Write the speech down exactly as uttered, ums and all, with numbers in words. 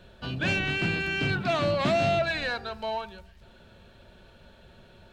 Leave early in the morning.